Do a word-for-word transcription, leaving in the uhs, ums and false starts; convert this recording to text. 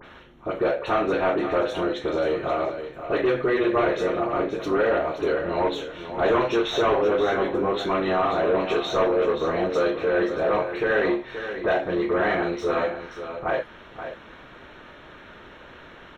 I've got tons of happy customers because I uh, I give great advice. I know it's rare out there. Most, I don't just sell whatever I make the most money on. I don't just sell whatever brands I carry because I don't carry that many brands. Uh, I